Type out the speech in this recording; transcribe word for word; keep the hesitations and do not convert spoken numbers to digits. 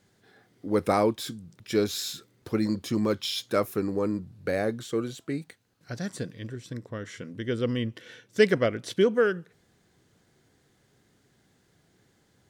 without just putting too much stuff in one bag, so to speak? Uh, that's an interesting question because, I mean, think about it. Spielberg